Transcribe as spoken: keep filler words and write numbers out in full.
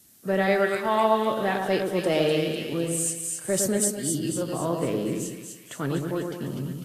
But I recall that fateful day. It was Christmas Eve of all days, twenty fourteen.